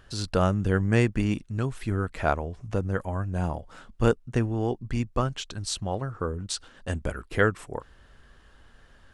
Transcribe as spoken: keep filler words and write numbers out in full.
is done, there may be no fewer cattle than there are now, but they will be bunched in smaller herds and better cared for.